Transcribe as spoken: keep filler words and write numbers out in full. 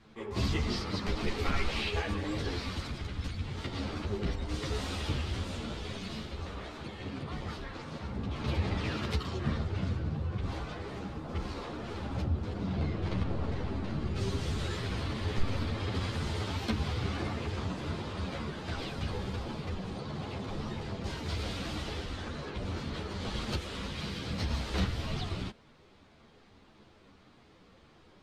Exists within my shadow.